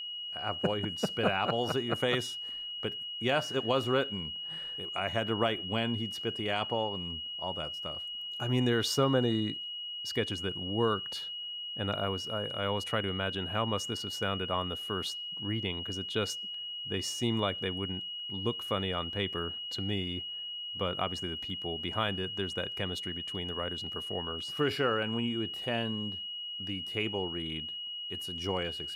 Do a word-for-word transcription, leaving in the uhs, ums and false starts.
a boy who'd spit apples at your face. But yes, it was written. It, I had to write when he'd spit the apple and all that stuff. I mean, there are so many sketches that worked, and I was I, I always try to imagine how must this have sounded on the first reading, because it just, they seem like they wouldn't look funny on paper to me, but obviously the people behind it, there's that chemistry between the writers and performers. For sure, and when you attend the table read, it's a joyous experience.